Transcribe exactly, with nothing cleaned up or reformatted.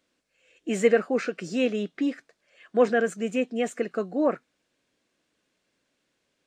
Из-за верхушек ели и пихт можно разглядеть несколько гор.